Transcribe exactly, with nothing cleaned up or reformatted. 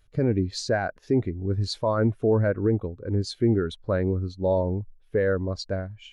Kennedy sat thinking, with his fine forehead wrinkled and his fingers playing with his long, fair mustache.